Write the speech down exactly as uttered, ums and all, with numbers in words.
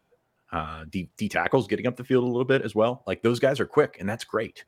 uh, D, D tackles getting up the field a little bit as well. Like those guys are quick, and that's great.